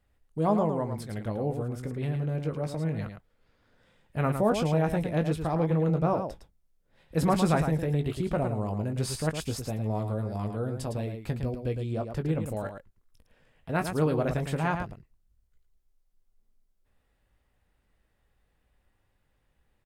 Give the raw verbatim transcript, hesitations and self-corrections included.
We all know Roman's going to go over, and it's going to be him and Edge at WrestleMania. And unfortunately, I think Edge is probably going to win the belt. As much as I think they need to keep it on Roman and just stretch this thing longer and longer until they can build Big E up to beat him for it. And that's really what I think should happen.